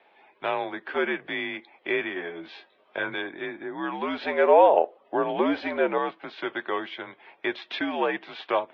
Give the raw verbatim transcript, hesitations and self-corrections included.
Not only could it be, it is. And it, it, it, we're losing it all. We're losing the North Pacific Ocean. It's too late to stop